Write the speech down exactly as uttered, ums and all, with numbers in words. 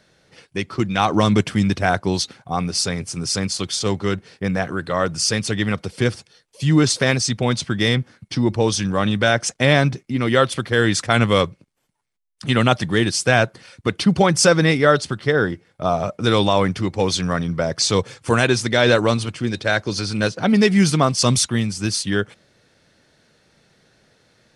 They could not run between the tackles on the Saints, and the Saints look so good in that regard. The Saints are giving up the fifth fewest fantasy points per game to opposing running backs, and, you know, yards per carry is kind of a, you know, not the greatest stat, but two point seven eight yards per carry uh, they're allowing to opposing running backs. So Fournette is the guy that runs between the tackles. Isn't necessary. I mean, they've used him on some screens this year.